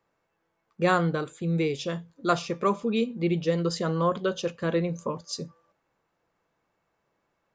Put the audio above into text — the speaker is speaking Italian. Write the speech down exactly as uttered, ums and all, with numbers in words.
Gandalf, invece, lascia i profughi dirigendosi a nord a cercare rinforzi.